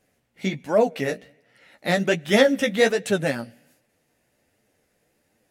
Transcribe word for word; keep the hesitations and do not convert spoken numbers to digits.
He broke it and began to give it to them.